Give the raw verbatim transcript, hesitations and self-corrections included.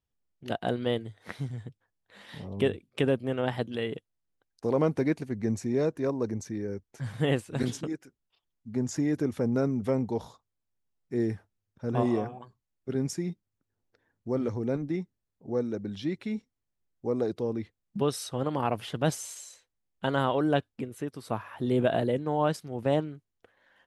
لا، الماني. آه. كده كده اتنين واحد ليا. طالما انت جيت لي في الجنسيات، يلا جنسيات. اسأل. جنسية جنسية الفنان فان جوخ ايه؟ هل هي اه. فرنسي، ولا مم. هولندي، ولا بلجيكي، ولا ايطالي؟ بص، هو انا ما اعرفش، بس انا هقول لك جنسيته صح. ليه بقى؟ لانه هو اسمه فان،